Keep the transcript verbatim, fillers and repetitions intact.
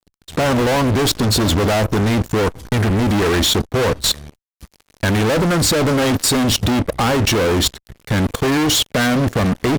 span long distances without the need for intermediary supports. An eleven and seven eighths inch deep eye joist can clear span from eight